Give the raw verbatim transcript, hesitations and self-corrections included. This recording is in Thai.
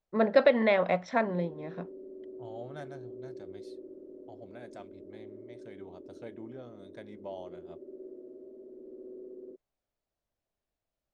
มันก็เป็นแนวแอคชั่นอะไรอย่างเงี้ยค่ะอ๋อน่าน่าจะน่าจะไม่อ๋อผมน่าจะจำผิดไม่ไม่เคยดูครับแต่เคยดูเรื่องการนิบอลนะครับ